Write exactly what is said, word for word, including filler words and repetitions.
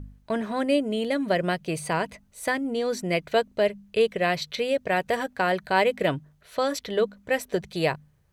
उन्होंने नीलम वर्मा के साथ सन न्यूज़ नेटवर्क पर एक राष्ट्रीय प्रातःकाल कार्यक्रम, फ़र्स्ट लुक प्रस्तुत किया।